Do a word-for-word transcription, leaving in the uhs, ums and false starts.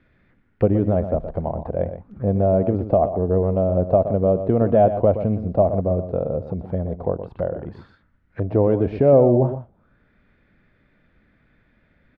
But he was nice enough to come on today and uh, give us a talk. We're going uh, talking about doing our dad questions and talking about uh, some family court disparities. Enjoy the show.